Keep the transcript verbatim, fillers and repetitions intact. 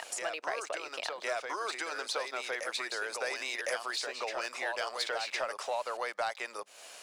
yeah, money price while you can. Yeah, Brewers doing themselves no favors either, as they need every single win here down the stretch to try to claw their way back into the